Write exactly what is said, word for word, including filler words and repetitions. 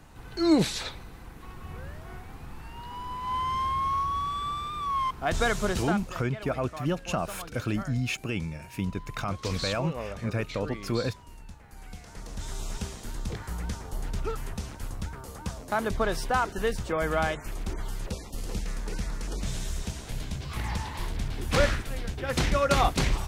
Oof. Darum könnte ja auch die Wirtschaft ein bisschen einspringen, findet der Kanton Bern und hat dazu ein Time to put a stop to this joyride.